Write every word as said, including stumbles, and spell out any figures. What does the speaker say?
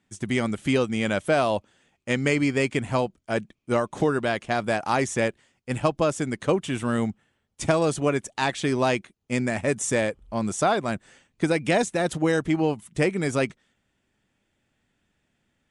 to be on the field in the N F L, and maybe they can help uh, our quarterback have that eye set and help us in the coach's room tell us what it's actually like in the headset on the sideline. Because I guess that's where people have taken it is like,